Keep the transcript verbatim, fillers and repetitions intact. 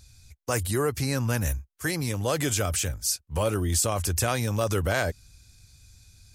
Like European linen, premium luggage options, buttery soft Italian leather bag.